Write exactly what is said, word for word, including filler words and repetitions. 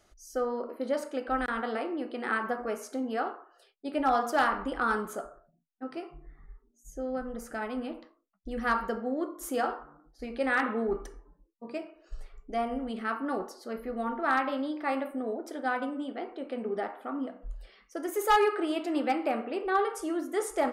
So if you just click on add a line, you can add the question here. You can also add the answer. Okay. So I'm discarding it. You have the booths here. So you can add booth. Okay. Then we have notes. So if you want to add any kind of notes regarding the event, you can do that from here. So this is how you create an event template. Now let's use this template